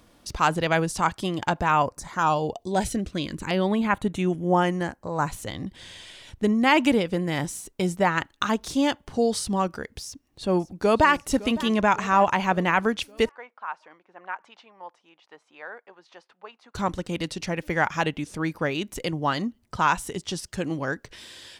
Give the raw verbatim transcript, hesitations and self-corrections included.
positive, I was talking about how lesson plans, I only have to do one lesson. The negative in this is that I can't pull small groups. So go back to go thinking back about to how I have an average fifth grade classroom because I'm not teaching multi-age this year. It was just way too complicated to try to figure out how to do three grades in one class. It just couldn't work.